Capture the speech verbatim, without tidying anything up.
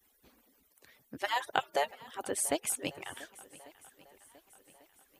Hver av dem hadde seks vinger.